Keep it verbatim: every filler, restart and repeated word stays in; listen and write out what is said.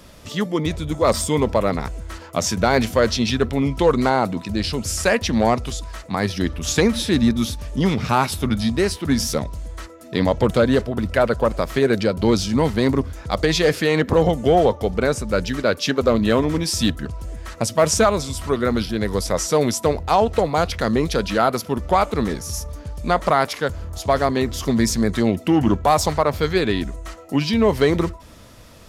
Rio Bonito do Iguaçu, no Paraná. A cidade foi atingida por um tornado que deixou sete mortos, mais de oitocentos feridos e um rastro de destruição. Em uma portaria publicada quarta-feira, dia doze de novembro, a P G F N prorrogou a cobrança da dívida ativa da União no município. As parcelas dos programas de negociação estão automaticamente adiadas por quatro meses. Na prática, os pagamentos com vencimento em outubro passam para fevereiro. Os de novembro